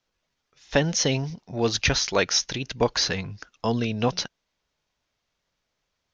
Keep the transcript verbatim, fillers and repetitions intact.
Fencing was just like street boxing, only not